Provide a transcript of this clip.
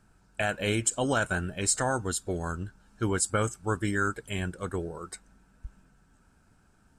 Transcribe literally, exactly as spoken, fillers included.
At age eleven, a star was born, who was both revered and adored.